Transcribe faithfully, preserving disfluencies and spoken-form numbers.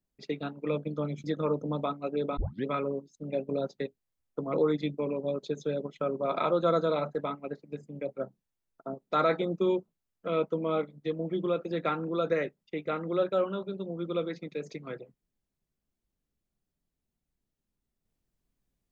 সেই গানগুলো কিন্তু অনেক, যে ধরো তোমার বাংলাদেশে বাংলাদেশে ভালো সিঙ্গার গুলো আছে, তোমার অরিজিৎ বলো বা হচ্ছে শ্রেয়া ঘোষাল বা আরো যারা যারা আছে বাংলাদেশের যে সিঙ্গাররা, তারা কিন্তু আহ, তোমার যে মুভিগুলোতে যে গানগুলা দেয় সেই গানগুলোর কারণেও কিন্তু মুভিগুলো বেশ ইন্টারেস্টিং হয়ে যায়।